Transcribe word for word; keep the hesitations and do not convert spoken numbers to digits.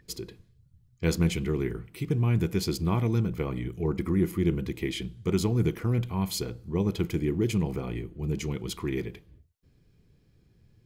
As mentioned earlier, keep in mind that this is not a limit value or degree of freedom indication, but is only the current offset relative to the original value when the joint was created.